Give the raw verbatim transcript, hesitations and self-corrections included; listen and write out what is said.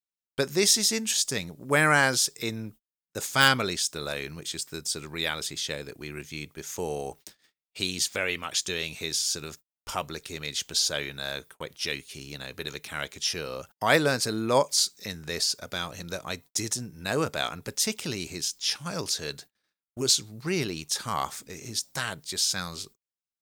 But this is interesting. Whereas in The Family Stallone, which is the sort of reality show that we reviewed before, he's very much doing his sort of public image persona, quite jokey, you know, a bit of a caricature. I learned a lot in this about him that I didn't know about, and particularly his childhood was really tough. His dad just sounds